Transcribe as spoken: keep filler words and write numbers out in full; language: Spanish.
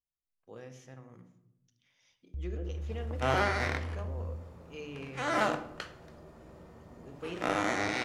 Puede ser. mm, Yo creo que finalmente, al fin y al cabo, eh, puede ir